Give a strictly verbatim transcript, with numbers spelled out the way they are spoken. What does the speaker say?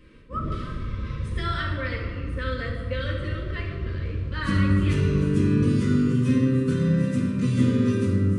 So I'm ready. So let's go to Kayo Kai. Bye.